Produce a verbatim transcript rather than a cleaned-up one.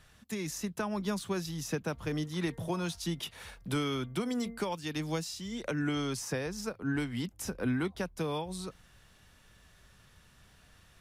C'est à Enghien-Soisy cet après-midi. Les pronostics de Dominique Cordier, les voici: le seize, le huit, le quatorze...